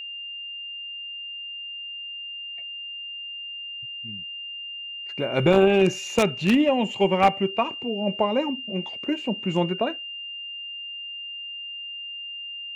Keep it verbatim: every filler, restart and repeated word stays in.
Hmm. C'est clair. Eh ben, si ça te dit, on se reverra plus tard pour en parler en- encore plus, en plus en détail.